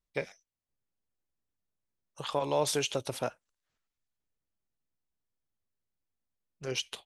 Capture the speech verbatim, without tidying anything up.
خلاص قشطة اتفقنا. قشطة.